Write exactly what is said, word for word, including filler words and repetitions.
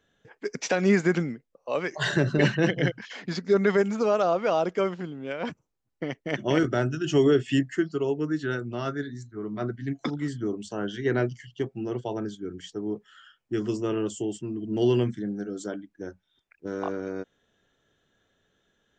Titanic'i izledin mi? Abi Yüzüklerin Efendisi var abi, harika bir film ya. Ama bende de çok böyle film kültürü olmadığı için yani nadir izliyorum. Ben de bilim kurgu izliyorum sadece. Genelde kült yapımları falan izliyorum. İşte bu Yıldızlar Arası olsun, bu Nolan'ın filmleri özellikle. Ee,